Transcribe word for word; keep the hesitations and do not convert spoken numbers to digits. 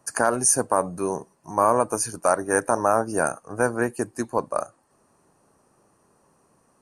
Σκάλισε παντού, μα όλα τα συρτάρια ήταν άδεια, δε βρήκε τίποτα.